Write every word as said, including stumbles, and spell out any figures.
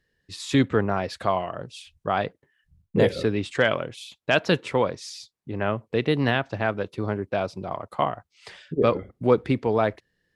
super nice cars, right? Next yeah. to these trailers. That's a choice, you know. They didn't have to have that two hundred thousand dollars car. Yeah. But what people like